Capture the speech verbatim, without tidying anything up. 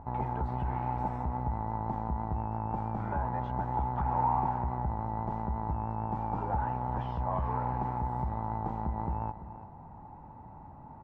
industry, management of power, life assurance.